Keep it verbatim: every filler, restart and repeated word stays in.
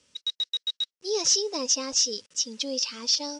你有新版消息，请注意查收。